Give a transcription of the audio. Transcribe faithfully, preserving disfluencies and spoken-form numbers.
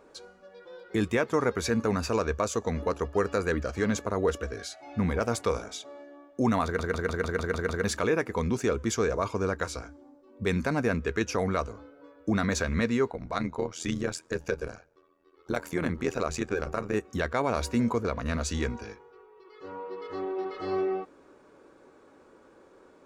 El teatro representa una sala de paso con cuatro puertas de habitaciones para huéspedes, numeradas todas. Una más grande escalera que conduce al piso de abajo de la casa. Ventana de antepecho a un lado. Una mesa en medio con banco, sillas, etcétera. La acción empieza a las siete de la tarde y acaba a las cinco de la mañana siguiente.